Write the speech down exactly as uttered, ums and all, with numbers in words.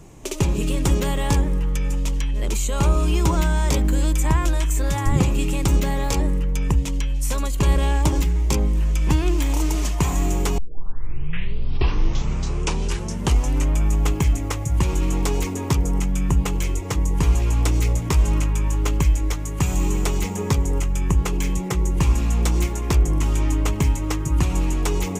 You can do better. Let me show you what a good time looks like. You can do better. So much better.